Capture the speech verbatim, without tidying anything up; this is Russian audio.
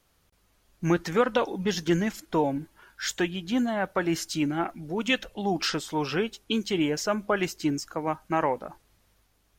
Мы твердо убеждены в том, что единая Палестина будет лучше служить интересам палестинского народа.